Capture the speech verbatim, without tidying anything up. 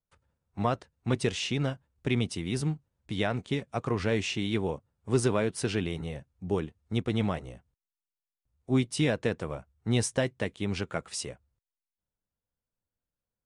Мат, матерщина, примитивизм, пьянки, окружающие его, вызывают сожаление, боль, непонимание. Уйти от этого, не стать таким же, как все.